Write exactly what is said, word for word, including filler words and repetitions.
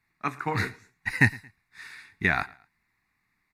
Of course. Yeah.